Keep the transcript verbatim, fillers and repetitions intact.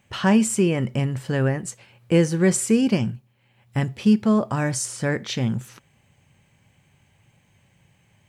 Piscean influence is receding, and people are searching.